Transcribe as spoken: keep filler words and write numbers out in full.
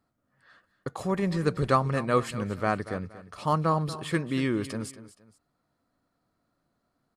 According to the predominant notion in the Vatican, condoms shouldn't be used in